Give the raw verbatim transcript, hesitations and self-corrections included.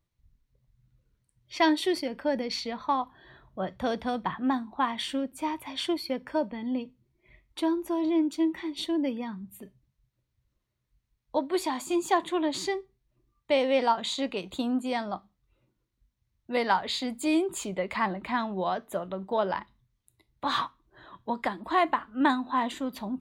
上数学课的时候，我偷偷把漫画书夹在数学课本里，装作认真看书的样子。我不小心笑出了声，被魏老师给听见了。魏老师惊奇地看了看我，走了过来。不好，我赶快把漫画书从